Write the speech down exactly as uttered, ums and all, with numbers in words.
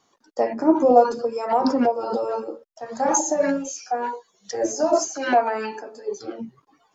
Така була твоя мати молодою, така саміська, ти зовсім маленька тоді.